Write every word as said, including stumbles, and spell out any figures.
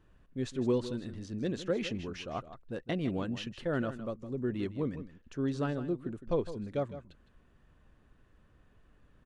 Mister Wilson and his administration were shocked that anyone should care enough about the liberty of women to resign a lucrative post in the government.